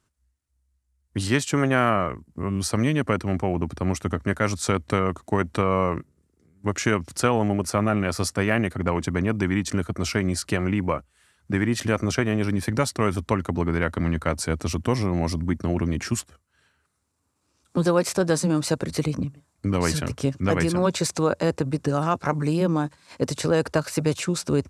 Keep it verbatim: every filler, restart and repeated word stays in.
Есть у меня сомнения по этому поводу, потому что, как мне кажется, это какое-то вообще в целом эмоциональное состояние, когда у тебя нет доверительных отношений с кем-либо. Доверительные отношения, они же не всегда строятся только благодаря коммуникации. Это же тоже может быть на уровне чувств. Ну, давайте тогда займемся определениями. Давайте. Все-таки давайте. Одиночество — это беда, проблема. Это человек так себя чувствует.